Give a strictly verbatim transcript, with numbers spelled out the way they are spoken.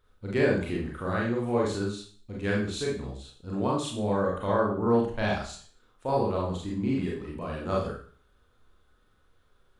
Again came the crying of voices, again the signals, and once more a car whirled past, followed almost immediately by another.